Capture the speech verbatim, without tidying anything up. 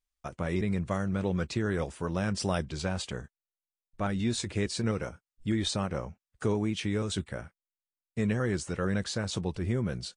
By eating environmental material for landslide disaster. By Yusukate Tsunoda, Yuusato, Koichi Osuka. In areas that are inaccessible to humans,